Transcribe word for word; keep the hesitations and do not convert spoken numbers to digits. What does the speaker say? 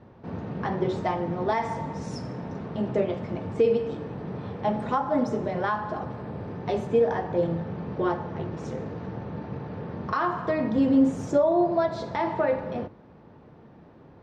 understanding the lessons, internet connectivity, and problems with my laptop, I still attain what I deserve. After giving so much effort in